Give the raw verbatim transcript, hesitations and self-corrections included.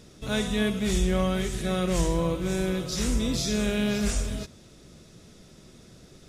اگه بیای خرابه چی میشه؟